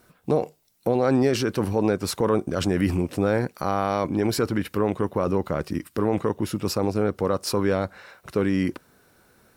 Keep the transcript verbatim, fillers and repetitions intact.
No, ono ani nie, že je to vhodné, je to skoro až nevyhnutné a nemusia to byť v prvom kroku advokáti. V prvom kroku sú to samozrejme poradcovia, ktorí